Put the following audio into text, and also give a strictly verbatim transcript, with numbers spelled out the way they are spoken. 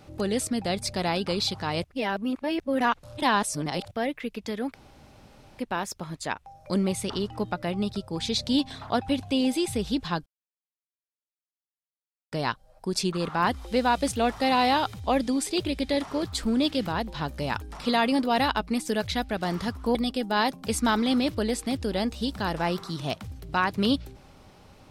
Police में दर्ज कराई गई शिकायत के आदमी बुरा राज सुनाई पर क्रिकेटरों के पास पहुंचा। उनमें से एक को पकड़ने की कोशिश की और फिर तेजी से ही भाग गया। कुछ ही देर बाद वे वापस लौट कर आया और दूसरे क्रिकेटर को छूने के बाद भाग गया। खिलाड़ियों द्वारा अपने सुरक्षा प्रबंधक को करने के बाद इस मामले में पुलिस ने तुरंत ही कार्रवाई की है। बाद में